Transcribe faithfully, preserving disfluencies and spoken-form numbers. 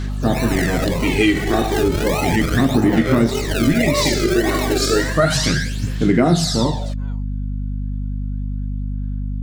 property, that will behave properly, will behave properly, because the reading seems to bring up this very question. In the Gospel,